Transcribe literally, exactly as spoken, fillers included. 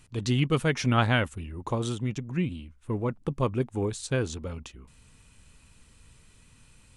The deep affection I have for you causes me to grieve for what the public voice says about you.